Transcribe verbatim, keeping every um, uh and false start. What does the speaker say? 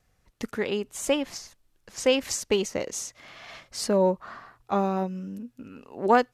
to create safe safe spaces. So um what